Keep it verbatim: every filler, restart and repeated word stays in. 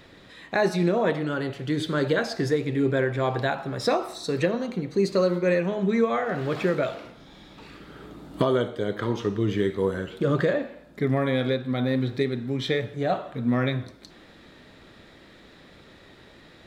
As you know, I do not introduce my guests because they can do a better job at that than myself. So gentlemen, can you please tell everybody at home who you are and what you're about? I'll let uh, Councillor Boucher go ahead. Okay. Good morning, Adelaide. My name is David Boucher. Yeah. Good morning.